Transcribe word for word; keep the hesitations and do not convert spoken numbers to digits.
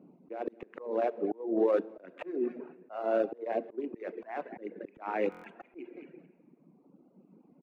got in control after World War Two. Uh, they, I believe they assassinated the guy.